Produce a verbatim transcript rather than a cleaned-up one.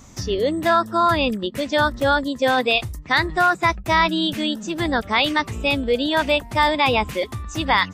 市運動公園陸上競技場で、関東サッカーリーグ一部の開幕戦ブリオベッカ浦安、千葉、